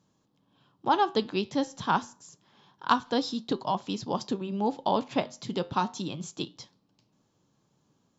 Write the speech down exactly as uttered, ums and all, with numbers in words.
one of the greatest tasks after he took office was to remove all threats to the party and state